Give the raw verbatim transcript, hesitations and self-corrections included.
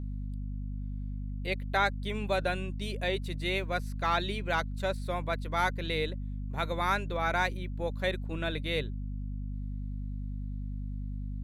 एकटा किंवदन्ती अछि जे बशकाली राक्षससँ बचबाक लेल भगवान द्वारा ई पोखरि खुनल गेल।